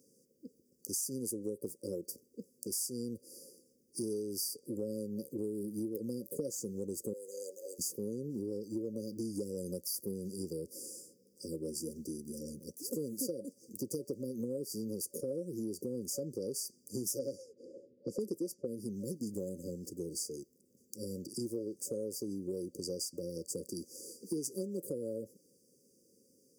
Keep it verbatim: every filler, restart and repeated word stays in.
The scene is a work of art. The scene is one where you will not question what is going on on screen. You will, you will not be yelling at the screen either. I was indeed yelling at the screen. So, Detective Mike Norris is in his car. He is going someplace. He's, uh, I think at this point he might be going home to go to sleep. And evil Charles Lee Ray, possessed by Chucky, is in the car.